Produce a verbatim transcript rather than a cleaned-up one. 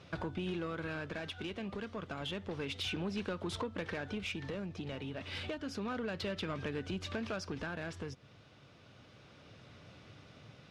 Copiilor, dragi prieteni, cu reportaje, povești și muzică cu scop recreativ și de întinerire. Iată sumarul a ceea ce v-am pregătit pentru ascultare astăzi.